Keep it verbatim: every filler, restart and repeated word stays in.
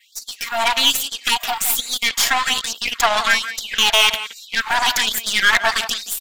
communities, I can see that truly you're doing, you get it, you're really doing the art, really doing